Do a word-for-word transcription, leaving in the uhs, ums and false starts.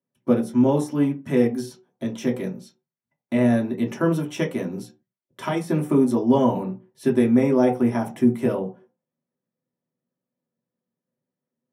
but it's mostly pigs and chickens. And in terms of chickens, Tyson Foods alone said they may likely have to kill